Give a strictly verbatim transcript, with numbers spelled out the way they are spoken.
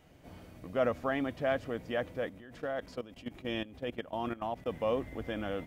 We've got a frame attached with Yak Attack gear track so that you can take it on and off the boat within a